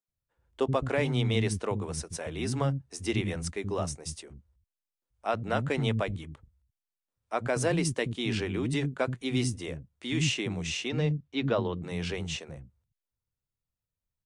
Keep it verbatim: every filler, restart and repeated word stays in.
то, по крайней мере, строгого социализма с деревенской гласностью. Однако не погиб. Оказались такие же люди, как и везде, пьющие мужчины и голодные женщины.